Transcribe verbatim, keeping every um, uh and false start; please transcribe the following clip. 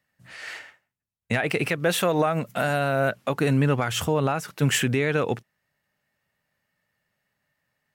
Ja, ik, ik heb best wel lang, uh, ook in middelbare school en later toen ik studeerde op